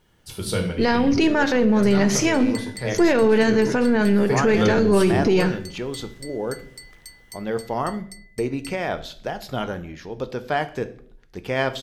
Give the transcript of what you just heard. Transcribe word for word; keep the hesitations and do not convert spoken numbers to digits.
La última remodelación fue obra de Fernando Chueca Goitia. On their farm, baby calves. That's not unusual, but the fact that the calves